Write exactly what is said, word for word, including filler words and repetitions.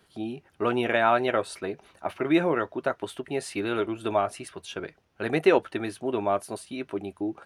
loni reálně rostly a v průběhu roku tak postupně sílil růst domácí spotřeby. Limity optimismu domácností i podniků